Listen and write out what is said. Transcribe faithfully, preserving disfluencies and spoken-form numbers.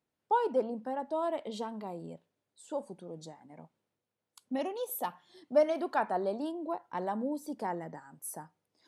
poi dell'imperatore Jahangir, suo futuro genero. Meronissa venne educata alle lingue, alla musica e alla danza.